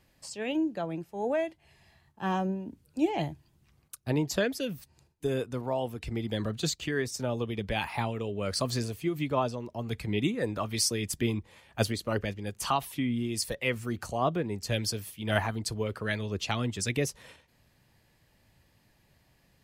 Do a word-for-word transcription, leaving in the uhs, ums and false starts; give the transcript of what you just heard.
doing going forward. Um, yeah. And in terms of the the role of a committee member, I'm just curious to know a little bit about how it all works. Obviously, there's a few of you guys on, on the committee, and obviously it's been, as we spoke about, it's been a tough few years for every club, and in terms of, you know, having to work around all the challenges. I guess